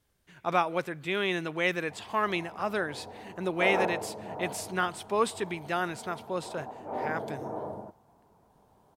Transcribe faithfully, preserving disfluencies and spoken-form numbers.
about what they're doing and the way that it's harming others and the way that it's it's not supposed to be done. It's not supposed to happen.